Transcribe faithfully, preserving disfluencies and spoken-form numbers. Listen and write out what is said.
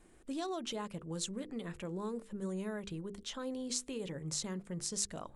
The Yellow Jacket was written after long familiarity with the Chinese theater in San Francisco.